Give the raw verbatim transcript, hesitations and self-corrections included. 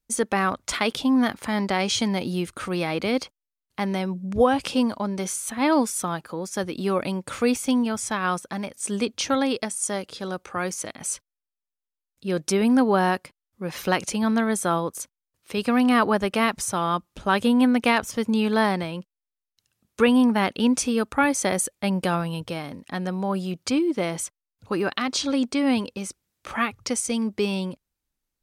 is about taking that foundation that you've created and then working on this sales cycle so that you're increasing your sales, and it's literally a circular process. You're doing the work, reflecting on the results, figuring out where the gaps are, plugging in the gaps with new learning, bringing that into your process and going again. And the more you do this, what you're actually doing is practicing being